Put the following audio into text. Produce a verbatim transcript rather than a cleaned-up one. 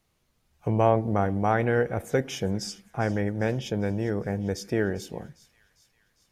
Among my minor afflictions I may mention a new and mysterious one.